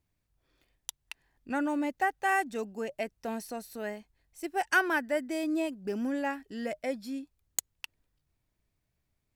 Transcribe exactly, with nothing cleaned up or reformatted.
Nɔnɔmetata dzogoe etɔ̃ sɔsɔe si ƒe amadede nye gbemu la le edzi.